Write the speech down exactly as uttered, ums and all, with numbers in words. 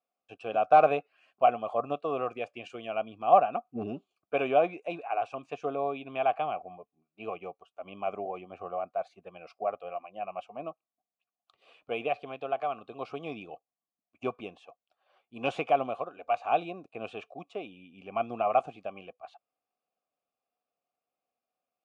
ocho de la tarde, pues a lo mejor no todos los días tienes sueño a la misma hora, ¿no? Uh-huh. Pero yo a las once suelo irme a la cama, como digo yo, pues también madrugo, yo me suelo levantar siete menos cuarto de la mañana más o menos, pero hay días que me meto en la cama, no tengo sueño y digo, yo pienso, y no sé, que a lo mejor le pasa a alguien que nos escuche y, y le mando un abrazo si también le pasa.